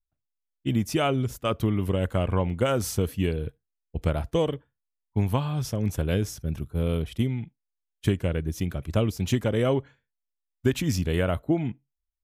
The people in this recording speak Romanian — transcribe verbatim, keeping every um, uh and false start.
Inițial, statul vrea ca Romgaz să fie operator. Cumva s-au înțeles, pentru că știm, cei care dețin capitalul sunt cei care iau deciziile. Iar acum